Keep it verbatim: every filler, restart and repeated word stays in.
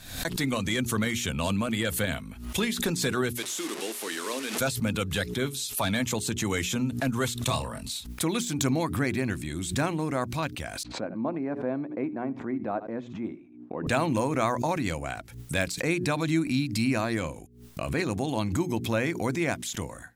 Acting on the information on Money F M, please consider if it's suitable for your own investment objectives, financial situation, and risk tolerance. To listen to more great interviews, download our podcasts at money f m eight nine three dot s g or download our audio app. That's A W E D I O. Available on Google Play or the App Store.